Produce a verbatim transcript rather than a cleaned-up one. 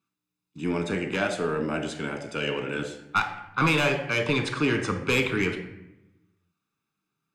Do you want to take a guess, or am I just going to have to tell you what it is? I, I mean, I, I think it's clear it's a bakery of